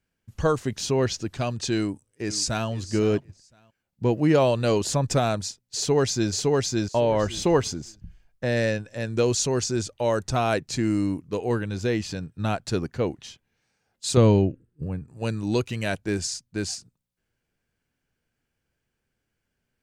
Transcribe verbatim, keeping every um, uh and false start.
perfect source to come to. It sounds good, but we all know sometimes sources sources are sources, and and those sources are tied to the organization, not to the coach. So when when looking at this this